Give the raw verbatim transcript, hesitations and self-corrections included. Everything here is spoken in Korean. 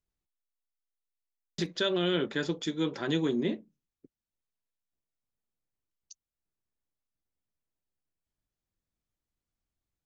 직장을 계속 지금 다니고 있니?